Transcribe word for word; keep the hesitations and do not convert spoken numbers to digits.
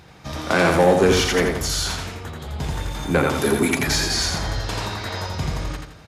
I have all their strengths, none of their weaknesses.